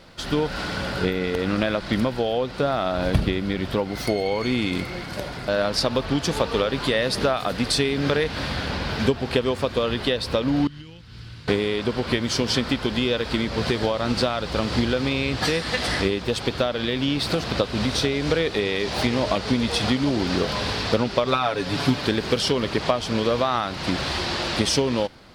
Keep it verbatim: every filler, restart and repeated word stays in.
E non è la prima volta che mi ritrovo fuori. Eh, al Sabatucci ho fatto la richiesta a dicembre, dopo che avevo fatto la richiesta a luglio e dopo che mi sono sentito dire che mi potevo arrangiare tranquillamente e di aspettare le liste, ho aspettato dicembre e fino al quindici di luglio, per non parlare di tutte le persone che passano davanti, che sono